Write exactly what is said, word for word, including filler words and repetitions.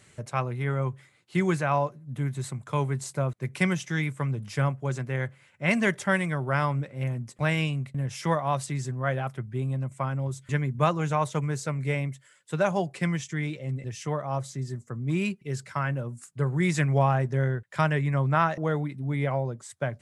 Tyler Herro, he was out due to some COVID stuff. The chemistry from the jump wasn't there. And they're turning around and playing in a short offseason right after being in the finals. Jimmy Butler's also missed some games. So that whole chemistry and the short offseason for me is kind of the reason why they're kind of, you know, not where we, we all expect.